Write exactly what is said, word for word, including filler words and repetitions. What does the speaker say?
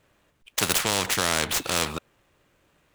to the twelve tribes of